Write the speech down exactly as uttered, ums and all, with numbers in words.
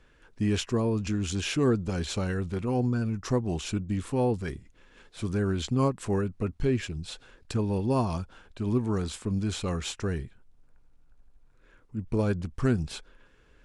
The astrologers assured thy sire that all manner trouble should befall thee. So there is naught for it but patience, till Allah deliver us from this our strait. Replied the prince,